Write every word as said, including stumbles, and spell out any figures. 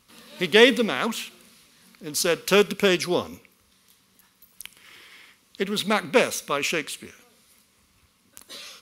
He gave them out and said, turn to page one. It was Macbeth by Shakespeare.